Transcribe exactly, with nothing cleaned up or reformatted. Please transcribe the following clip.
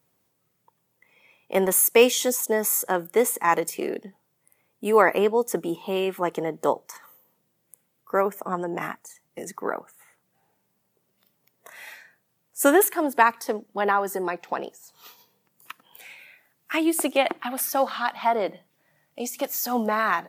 In the spaciousness of this attitude, you are able to behave like an adult. Growth on the mat is growth. So this comes back to when I was in my twenties. I used to get, I was so hot-headed. I used to get so mad.